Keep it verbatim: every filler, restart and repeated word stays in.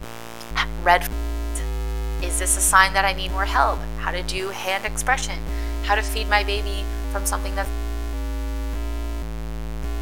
Red flags. Is this a sign that I need more help? How to do hand expression, how to feed my baby from something that's